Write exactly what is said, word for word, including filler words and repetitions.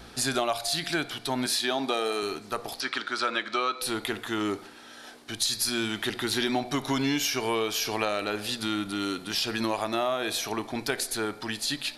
lisez dans l'article tout en essayant d'apporter quelques anecdotes, quelques, petites, quelques éléments peu connus sur, sur la, la vie de, de, de Shabino Arana et sur le contexte politique.